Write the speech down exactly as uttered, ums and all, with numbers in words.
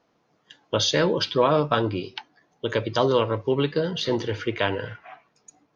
La seu es trobava a Bangui, la capital de la República Centreafricana.